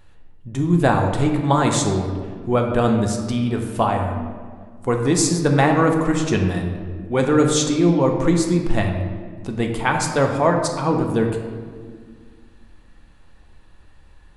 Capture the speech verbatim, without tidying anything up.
Do thou take my sword, who have done this deed of fire. For this is the manner of Christian men, whether of steel or priestly pen, that they cast their hearts out of their